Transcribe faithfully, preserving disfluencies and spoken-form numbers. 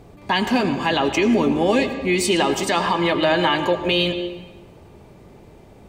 但卻唔係樓主妹妹，於是樓主就陷入兩難局面。